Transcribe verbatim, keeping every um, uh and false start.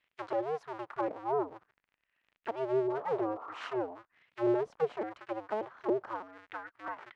The judges will be quite warm. But if you want a dog or shoe, you must be sure to get a good whole collar of dark red.